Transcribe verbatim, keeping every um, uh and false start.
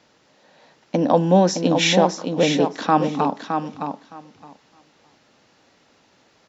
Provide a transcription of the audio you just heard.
and almost and in almost shock in when shock they come when out. They come out.